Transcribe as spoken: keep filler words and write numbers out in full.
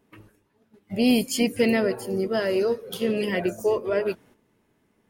b'iyi kipe n'abakinnyi bayo by'umwihariko babigaragaje.